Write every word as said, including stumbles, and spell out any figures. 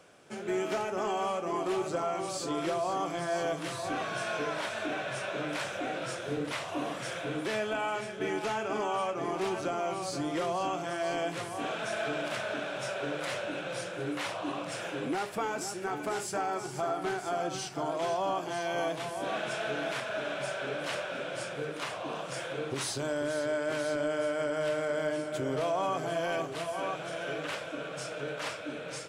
بیقراران روزم سیاهه، دلم بیقراران روزم سیاهه، نفس نفسم همه اشکاهه. حسین تو راهه